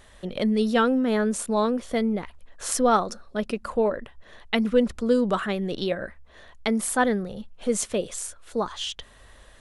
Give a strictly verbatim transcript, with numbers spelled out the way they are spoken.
and the young man's long thin neck swelled like a cord and went blue behind the ear, and suddenly his face flushed.